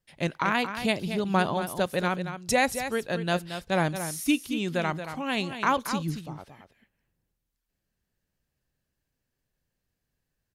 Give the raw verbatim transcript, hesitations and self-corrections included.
And, and I, can't I can't heal my, heal own, my stuff, own stuff, and I'm, and I'm desperate, desperate enough, enough that I'm, that I'm seeking you, that I'm that crying, crying out to you, Father. Father.